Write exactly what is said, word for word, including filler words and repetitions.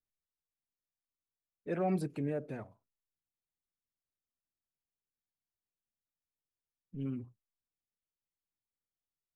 ايه الرمز الكيميائي بتاعه؟ امم